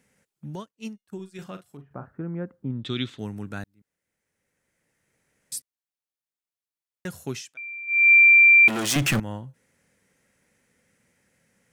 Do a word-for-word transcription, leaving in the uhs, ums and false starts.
با این توضیحات خوشبختی رو میاد اینطوری فرمول بندی. خوشبختی لوژیک ما